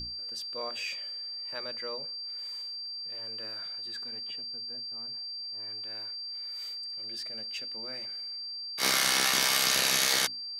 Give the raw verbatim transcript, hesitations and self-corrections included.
This Bosch hammer drill, and uh, I just got to chip a bit on, and uh, I'm just going to chip away.